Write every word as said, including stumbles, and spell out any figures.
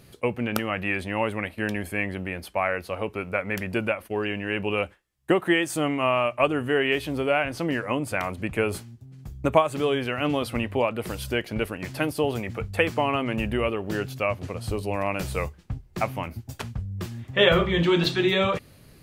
open to new ideas, and you always want to hear new things and be inspired. So I hope that that maybe did that for you, and you're able to go create some uh, other variations of that and some of your own sounds, because the possibilities are endless when you pull out different sticks and different utensils and you put tape on them and you do other weird stuff and put a sizzler on it. So have fun. Hey, I hope you enjoyed this video.